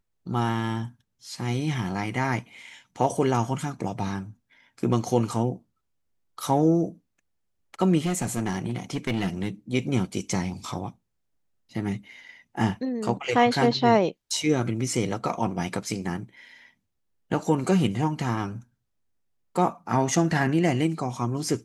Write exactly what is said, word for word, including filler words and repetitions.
มาใช้หารายได้เพราะคนเราค่อนข้างเปราะบางคือบางคนเขาเขาก็มีแค่ศาสนานี่แหละที่เป็นแหล่งยึดเหนี่ยวจิตใจของเขาอะใช่ไหมอ่ะอืมเขาก็เลยใช่ค่อนข้างที่จะใช่ใช่เชื่อเป็นพิเศษแล้วก็อ่อนไหวกับสิ่งนั้นแล้วคนก็เห็นช่องทางก็เอาช่องทางนี้แหละเล่นก่อความรู้สึก